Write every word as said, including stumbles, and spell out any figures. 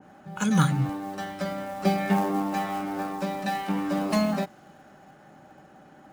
Almagnio.